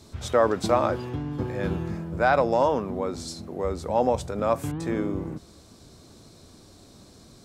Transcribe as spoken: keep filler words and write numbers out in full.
starboard side. And that alone was, was almost enough to